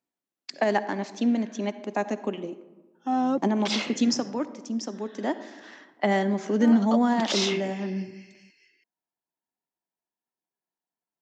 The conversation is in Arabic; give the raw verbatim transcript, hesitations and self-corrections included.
آآ لأ، أنا في team من التيمات بتاعة الكلية. آه، أنا المفروض في team support team support ده آآ المفروض إن هو ال